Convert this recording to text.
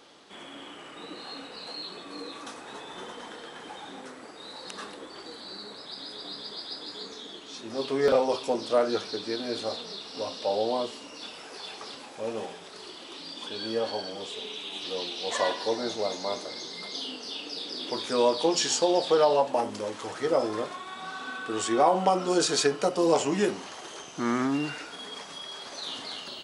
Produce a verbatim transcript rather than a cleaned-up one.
Si no tuviera los contrarios que tiene esas, las palomas, bueno, sería famoso. Los, los halcones las matan. Porque el halcón, si solo fuera un bando y cogiera una, pero si va a un bando de sesenta, todas huyen. Mm.